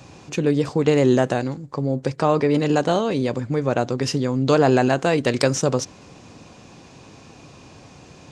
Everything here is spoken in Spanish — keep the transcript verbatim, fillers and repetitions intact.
Mucho lo que es juler en lata, ¿no? Como un pescado que viene enlatado y ya pues muy barato, qué sé yo, un dólar la lata y te alcanza a pasar